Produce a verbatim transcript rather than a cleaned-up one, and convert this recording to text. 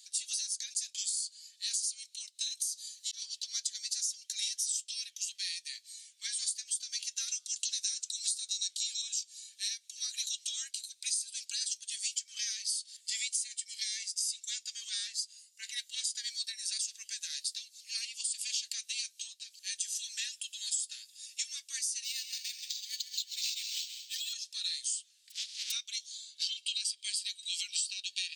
ativos e as grandes indústrias. Essas são importantes e automaticamente já são clientes históricos do B R D. Mas nós temos também que dar oportunidade, como está dando aqui hoje, é, para um agricultor que precisa de um empréstimo de vinte mil reais, de vinte e sete mil reais, de cinquenta mil reais, para que ele possa também modernizar sua propriedade. Então, aí você fecha a cadeia toda é, de fomento do nosso estado. E uma parceria também muito forte com os municípios. E hoje, para isso, abre, junto nessa parceria com o governo do estado e o B R D,